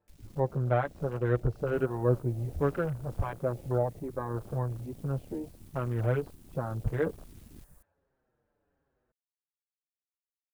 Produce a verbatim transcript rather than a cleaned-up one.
Welcome back to another episode of A Local Youth Worker, a podcast brought to you by Reformed Youth Ministries. I'm your host, John Parrott.